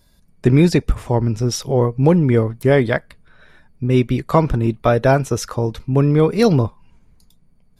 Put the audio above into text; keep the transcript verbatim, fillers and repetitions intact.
The music performances, or "munmyo-deryak", may be accompanied by dances called "munmyo-ilmu".